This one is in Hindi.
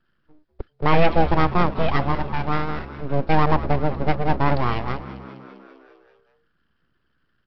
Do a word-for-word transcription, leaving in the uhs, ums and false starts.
मैं ये सोच रहा था कि अगर मेरा जूते वाला प्रोजेक्ट धीरे धीरे बढ़ जाएगा